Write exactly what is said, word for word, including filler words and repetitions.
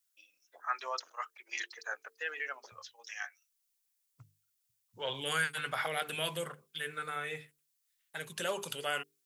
عندي وقت فراغ كبير كده. انت بتعمل ايه لما تبقى فاضي يعني؟ والله انا بحاول على قد ما اقدر، لان انا ايه، انا كنت الاول كنت بضيع